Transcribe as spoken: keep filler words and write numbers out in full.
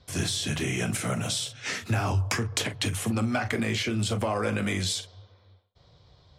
This city, Infernus, now protected from the machinations of our enemies.